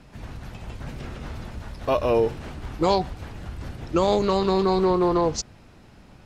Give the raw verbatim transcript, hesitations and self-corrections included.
Uh-oh. No. No, no, no, no, no, no, no.